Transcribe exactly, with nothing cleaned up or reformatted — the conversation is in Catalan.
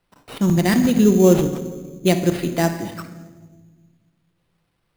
Són grans i globosos, i aprofitables.